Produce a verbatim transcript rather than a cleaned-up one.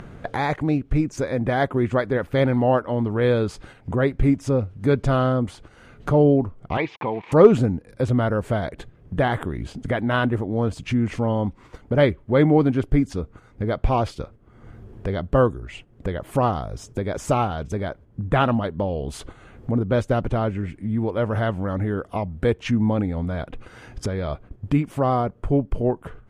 Acme Pizza and Daiquiris right there at Fannin Mart on the Res. Great pizza, good times, cold, ice cold, frozen, as a matter of fact. Daiquiris. It's got nine different ones to choose from. But hey, way more than just pizza. They got pasta. They got burgers. They got fries. They got sides. They got dynamite balls. One of the best appetizers you will ever have around here. I'll bet you money on that. It's a uh, deep-fried pulled pork